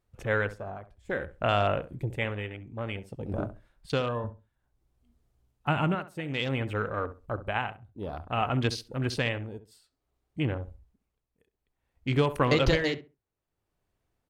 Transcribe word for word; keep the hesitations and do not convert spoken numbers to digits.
terrorist act, sure, uh, contaminating money and stuff like mm-hmm. that. So I, I'm not saying the aliens are are, are bad. Yeah, uh, I'm just I'm just saying it's, you know, you go from it, a very, it,